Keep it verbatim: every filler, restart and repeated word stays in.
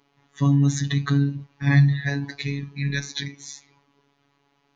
pharmaceutical and healthcare industries.